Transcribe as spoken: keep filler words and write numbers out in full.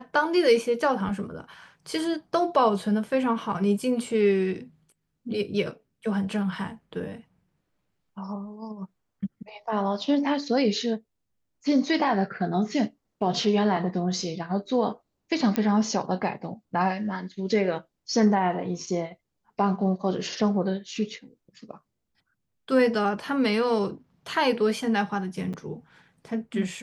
当地的一些教堂什么的，其实都保存的非常好，你进去也也就很震撼。对，哦，明白了，就是它，所以是尽最大的可能性保持原来的东西，然后做非常非常小的改动，来满足这个现代的一些办公或者是生活的需求，是吧？对的，它没有太多现代化的建筑，它只嗯是